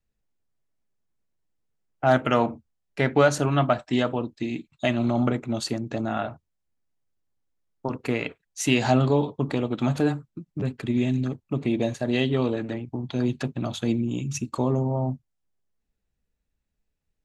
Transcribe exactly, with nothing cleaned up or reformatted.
A ver, pero ¿qué puede hacer una pastilla por ti en un hombre que no siente nada? Porque si es algo, porque lo que tú me estás des- describiendo, lo que yo pensaría yo desde mi punto de vista, que no soy ni psicólogo,